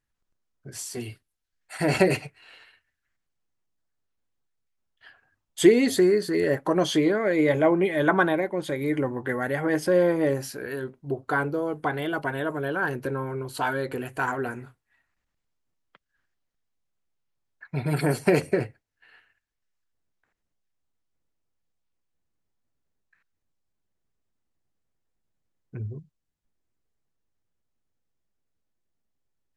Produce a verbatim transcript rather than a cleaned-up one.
Sí. Sí, sí, sí, es conocido y es la, uni- es la manera de conseguirlo, porque varias veces eh, buscando panela, panela, panela, la gente no, no sabe de qué le estás hablando. Ujú.